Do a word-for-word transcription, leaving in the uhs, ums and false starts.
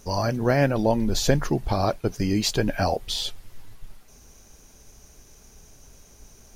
The line ran along the central part of the Eastern Alps.